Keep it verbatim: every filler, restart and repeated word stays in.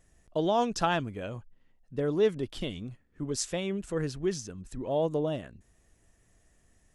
A long time ago, there lived a king who was famed for his wisdom through all the land.